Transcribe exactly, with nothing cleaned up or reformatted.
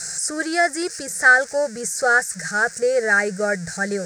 सूर्यजी पिसालको विश्वासघातले रायगढ ढल्यो।